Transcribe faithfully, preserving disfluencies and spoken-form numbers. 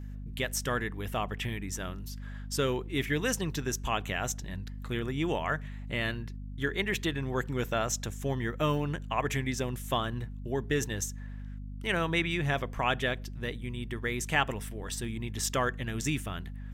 get started with opportunity zones. So if you're listening to this podcast, and clearly you are, and you're interested in working with us to form your own opportunity zone fund or business, you know, maybe you have a project that you need to raise capital for, so you need to start an O Z fund.